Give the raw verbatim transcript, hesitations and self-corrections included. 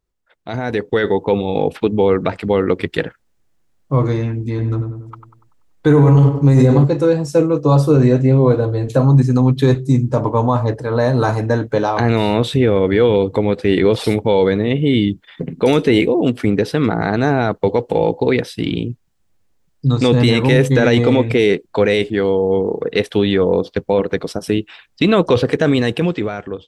Ajá, de juego como fútbol, básquetbol, lo que quieras. Ok, entiendo. Pero bueno, mi idea más que todo es hacerlo todo a su debido tiempo, porque también estamos diciendo mucho de esto y tampoco vamos a ajetrear la, la agenda del Ah, pelado. no, sí, obvio, como te digo, son jóvenes y, como te digo, un fin de semana, poco a poco y así. No No sé, tiene mira que como estar ahí como que, que colegio, estudios, deporte, cosas así, sino cosas que también hay que motivarlos.